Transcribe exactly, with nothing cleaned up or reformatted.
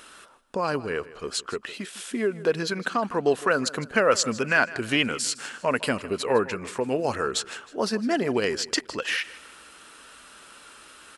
By way of postscript, he feared that his incomparable friend's comparison of the gnat to Venus, on account of its origin from the waters, was in many ways ticklish.